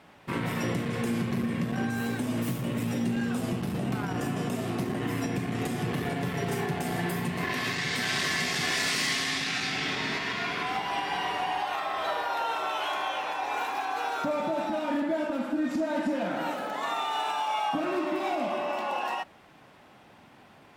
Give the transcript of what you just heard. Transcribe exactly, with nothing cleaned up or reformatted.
Встречайте!